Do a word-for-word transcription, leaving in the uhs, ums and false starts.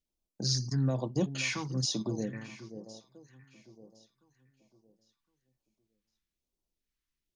Zedmeɣ-d iqeccuḍen seg udrar.